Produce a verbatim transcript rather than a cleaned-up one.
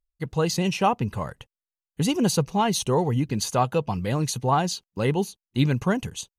marketplace and shopping cart. There's even a supply store where you can stock up on mailing supplies, labels, even printers.